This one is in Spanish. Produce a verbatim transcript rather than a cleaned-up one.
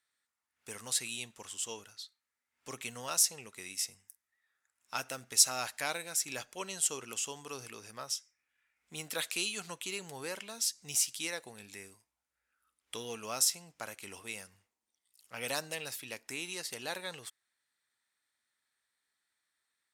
Pero no se guíen por sus obras, porque no hacen lo que dicen. Atan pesadas cargas y las ponen sobre los hombros de los demás, mientras que ellos no quieren moverlas ni siquiera con el dedo. Todo lo hacen para que los vean. Agrandan las filacterias y alargan los